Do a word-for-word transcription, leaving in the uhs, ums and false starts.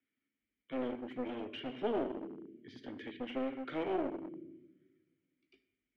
Alle rufen laut, Chapeau, es ist ein technischer K O